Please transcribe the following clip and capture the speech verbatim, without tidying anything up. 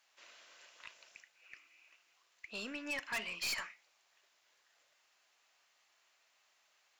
имени Олеся.